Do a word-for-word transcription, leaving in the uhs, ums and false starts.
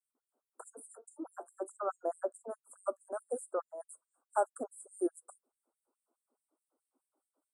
Fatima, cultural American and Filipino historians have confused